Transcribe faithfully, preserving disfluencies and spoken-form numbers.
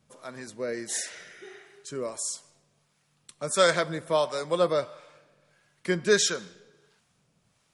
and his ways to us. And so, Heavenly Father, in whatever condition